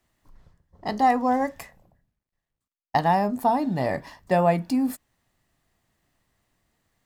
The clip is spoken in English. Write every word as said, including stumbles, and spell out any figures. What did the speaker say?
And I work, and I am fine there, though I do